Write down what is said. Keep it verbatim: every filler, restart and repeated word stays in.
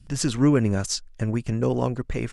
This is ruining us, and we can no longer pay